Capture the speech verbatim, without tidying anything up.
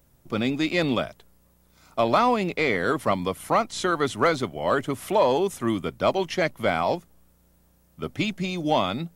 Opening the inlet, allowing air from the front service reservoir to flow through the double check valve, the P P one,